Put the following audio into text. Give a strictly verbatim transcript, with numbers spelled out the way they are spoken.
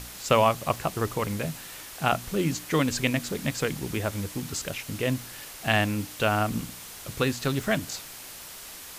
So I've, I've cut the recording there. Uh, please join us again next week. Next week we'll be having a full discussion again, and um, please tell your friends.